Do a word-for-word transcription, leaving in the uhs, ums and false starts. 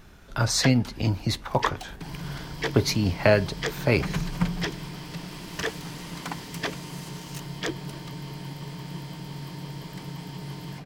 a cent in his pocket, but he had faith.